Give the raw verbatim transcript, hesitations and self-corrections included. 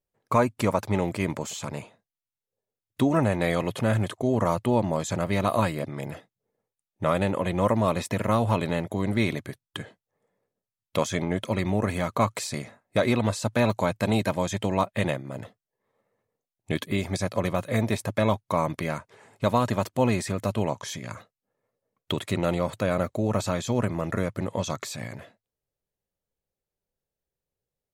Kaikki ovat minun kimpussani. Tuunanen ei ollut nähnyt Kuuraa tuommoisena vielä aiemmin. Nainen oli normaalisti rauhallinen kuin viilipytty. Tosin nyt oli murhia kaksi ja ilmassa pelko, että niitä voisi tulla enemmän. Nyt ihmiset olivat entistä pelokkaampia ja vaativat poliisilta tuloksia. Tutkinnanjohtajana Kuura sai suurimman ryöpyn osakseen.